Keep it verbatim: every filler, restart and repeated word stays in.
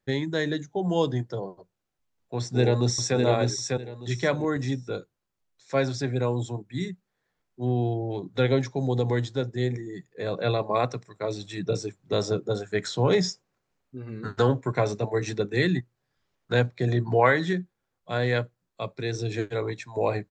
Vem da Ilha de Komodo, então, considerando esse cenário de que a mordida faz você virar um zumbi. O dragão de Komodo, a mordida dele, ela, ela mata por causa de, das, das, das infecções, Uhum. não por causa da mordida dele, né? Porque ele morde, aí a, a presa geralmente morre